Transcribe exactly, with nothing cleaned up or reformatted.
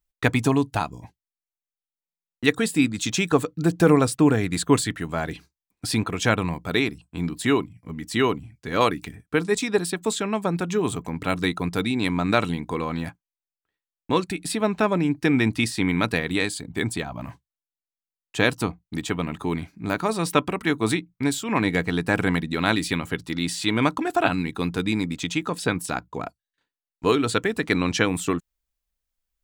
Capitolo ottavo. Gli acquisti di Cicikov dettero la stura ai discorsi più vari. Si incrociarono pareri, induzioni, obiezioni, teoriche, per decidere se fosse o no vantaggioso comprare dei contadini e mandarli in colonia. Molti si vantavano intendentissimi in materia e sentenziavano. Certo, dicevano alcuni, la cosa sta proprio così. Nessuno nega che le terre meridionali siano fertilissime, ma come faranno i contadini di Cicikov senza acqua? Voi lo sapete che non c'è un sol